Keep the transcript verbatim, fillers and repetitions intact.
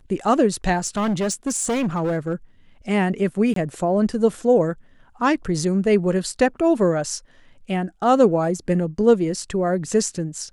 The others passed on just the same, however, and if we had fallen to the floor, I presume they would have stepped over us, and otherwise been oblivious to our existence.